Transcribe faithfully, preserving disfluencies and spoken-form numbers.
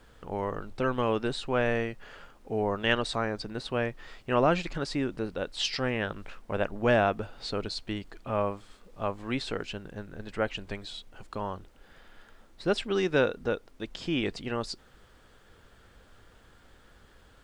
or thermo this way, or nanoscience in this way, you know, allows you to kind of see the, that strand, or that web, so to speak, of of research and, and, and the direction things have gone. So that's really the, the, the key. It's, you know, it's